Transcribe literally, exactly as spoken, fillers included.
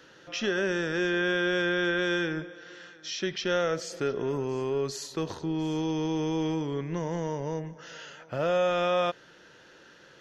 که شکست استخونم